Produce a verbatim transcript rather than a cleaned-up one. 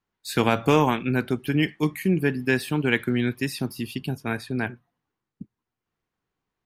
Ce rapport n'a obtenu aucune validation de la communauté scientifique internationale.